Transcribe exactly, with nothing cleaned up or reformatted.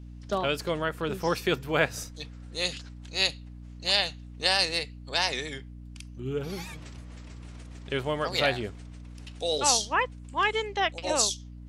Stop. I was going right for the force field west. Yeah, yeah, yeah, yeah, yeah, yeah. There's one right oh, beside yeah. you. Balls. Oh, what? Why didn't that Balls. go?